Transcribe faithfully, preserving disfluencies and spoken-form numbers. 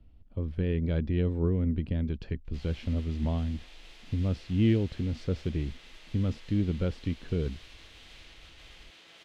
A vague idea of ruin began to take possession of his mind. He must yield to necessity. He must do the best he could.